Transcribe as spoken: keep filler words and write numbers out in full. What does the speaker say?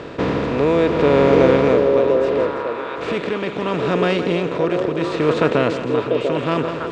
Ну, это, наверное, политика. فکر میکنم همه این کار خود سیاست است. محبوسان هم